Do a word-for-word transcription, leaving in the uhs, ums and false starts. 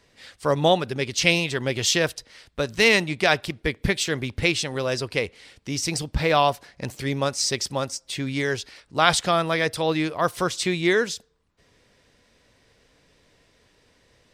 for a moment to make a change or make a shift. But then you got to keep big picture and be patient and realize, okay, these things will pay off in three months, six months, two years. LashCon, like I told you, our first two years,